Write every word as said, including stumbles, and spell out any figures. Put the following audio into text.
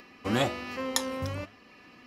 Bu ne?